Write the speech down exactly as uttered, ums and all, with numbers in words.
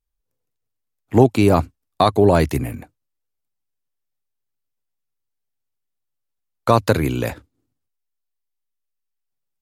Lukija Aku Laitinen. Katrille.